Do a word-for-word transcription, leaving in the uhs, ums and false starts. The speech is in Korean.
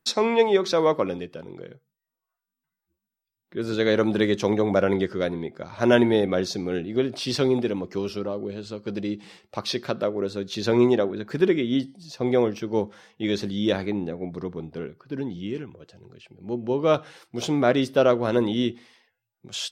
성령의 역사와 관련되어 있다는 거예요. 그래서 제가 여러분들에게 종종 말하는 게 그거 아닙니까? 하나님의 말씀을 이걸 지성인들은 뭐 교수라고 해서 그들이 박식하다고 해서 지성인이라고 해서 그들에게 이 성경을 주고 이것을 이해하겠느냐고 물어본들 그들은 이해를 못하는 것입니다. 뭐 뭐가 무슨 말이 있다라고 하는 이